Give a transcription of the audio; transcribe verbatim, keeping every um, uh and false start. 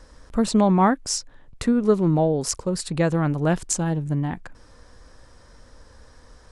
Personal marks, two little moles close together on the left side of the neck.